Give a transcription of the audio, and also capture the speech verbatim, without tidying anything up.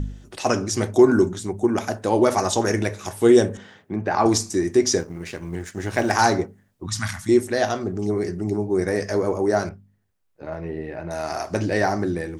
بتحرك جسمك كله، جسمك كله حتى هو واقف على صابع رجلك حرفيا، ان انت عاوز ت- تكسب، مش مش مش مخلي حاجه، وجسمك خفيف. لا يا عم، البينج البينج بونج رايق قوي قوي قوي يعني. يعني انا بدل اي عامل